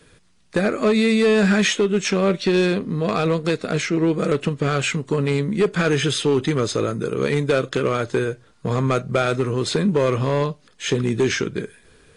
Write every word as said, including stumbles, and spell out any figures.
در آیه هشتاد و چهار که ما الان قطعش رو براتون پخش میکنیم یه پرش صوتی مثلا داره و این در قرائت محمد بدر حسین بارها شنیده شده.